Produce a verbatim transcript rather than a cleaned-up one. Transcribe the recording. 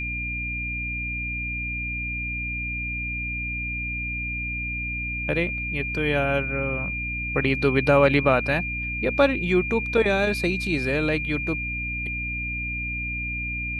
अरे ये तो यार अ, बड़ी दुविधा वाली बात है। ये पर यूट्यूब तो यार सही चीज़ है, लाइक यूट्यूब